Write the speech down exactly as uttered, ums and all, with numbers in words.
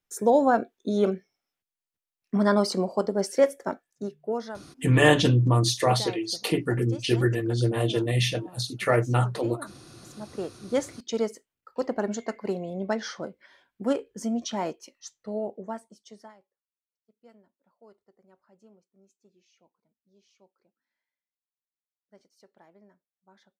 слово, и мы наносим уходовые средства, и кожа... Imagined monstrosities capered and gibbered in his imagination as he tried not to look. Смотреть, если через какой-то промежуток времени, небольшой, вы замечаете, что у вас исчезает, постепенно проходит эта необходимость нанести еще крем, еще крем, значит, все правильно, ваша